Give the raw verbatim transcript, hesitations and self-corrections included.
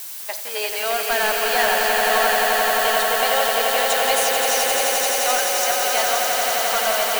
Castilla y León para apoyar al sector en los primeros dieciocho meses. El sector se ha apoyado con noventa